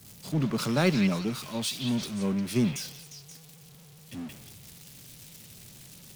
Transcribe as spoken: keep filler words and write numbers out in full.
goede begeleiding nodig als iemand een woning vindt. En